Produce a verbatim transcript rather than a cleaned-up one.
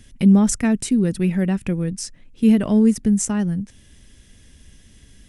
In Moscow too, as we heard afterwards, he had always been silent.